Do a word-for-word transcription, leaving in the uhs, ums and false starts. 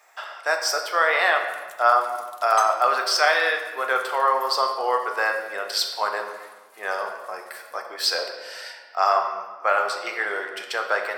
That's that's where I am. Um, uh, I was excited when Del Toro was on board, but then you know disappointed. You know, like like we've said. Um, but I was eager to, to jump back in